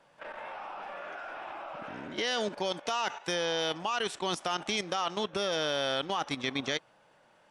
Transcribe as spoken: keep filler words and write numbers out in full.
E un contact. Marius Constantin, da, nu, dă, nu atinge mingea.